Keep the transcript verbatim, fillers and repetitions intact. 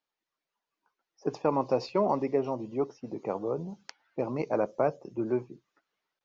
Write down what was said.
Cette fermentation, en dégageant du dioxyde de carbone, permet à la pâte de lever.